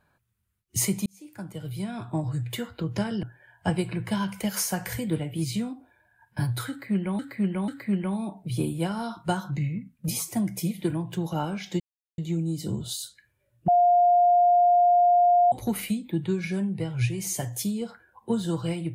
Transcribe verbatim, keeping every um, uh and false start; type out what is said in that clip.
C'est ici qu'intervient, en rupture totale avec le caractère sacré de la vision, un truculent, truculent, truculent vieillard barbu, distinctif de l'entourage de Dionysos, au profit de deux jeunes bergers satyres aux oreilles